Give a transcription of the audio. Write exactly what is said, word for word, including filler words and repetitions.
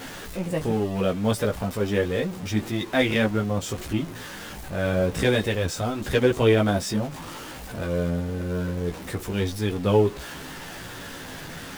Exactement. Pour la, moi, c'était la première fois que j'y allais. J'ai été agréablement surpris. Euh, très intéressant, une très belle programmation. Euh, que pourrais-je dire d'autre?